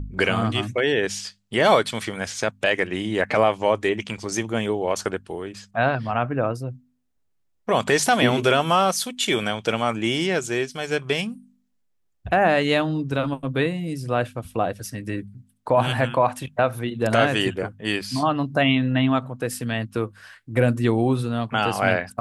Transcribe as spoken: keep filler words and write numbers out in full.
grande Aham. foi esse. E é ótimo o filme, né? Você se apega ali, aquela avó dele, que inclusive ganhou o Oscar depois. É, maravilhosa. Pronto, esse também é um E drama sutil, né? Um drama ali, às vezes, mas é bem. é, e é um drama bem slice of life, assim, de cor- Uhum, recortes da vida, da né? vida. Tipo, Isso. não, não tem nenhum acontecimento grandioso, nenhum Não, acontecimento é.